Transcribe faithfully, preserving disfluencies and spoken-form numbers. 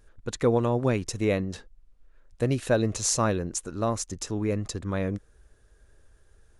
but go on our way to the end. Then he fell into silence that lasted till we entered my own